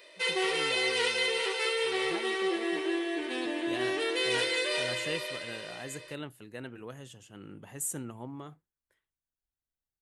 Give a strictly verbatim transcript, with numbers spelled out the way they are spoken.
يعني انا انا شايف، آه، عايز اتكلم في الجانب الوحش عشان بحس ان هما